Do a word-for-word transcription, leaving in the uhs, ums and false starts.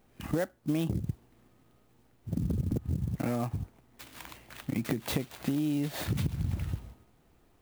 Rep me. Oh, we could check these.